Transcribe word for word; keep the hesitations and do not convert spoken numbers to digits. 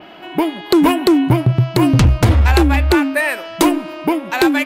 Boom, boom, boom, boom. Ela vai batendo. Boom, boom. Ela vai